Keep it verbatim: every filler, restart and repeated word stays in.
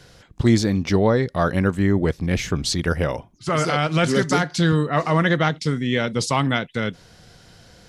Please enjoy our interview with Nish from Cedar Hill. So uh, let's get back to, I, I want to get back to the uh, the song that uh,